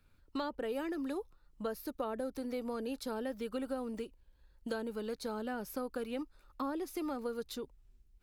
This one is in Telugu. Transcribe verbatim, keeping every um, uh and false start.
మా ప్రయాణంలో బస్సు పాడవుతుందేమో అని చాలా దిగులుగా ఉంది, దానివల్ల చాలా అసౌకర్యం, ఆలస్యం అవ్వవచ్చు.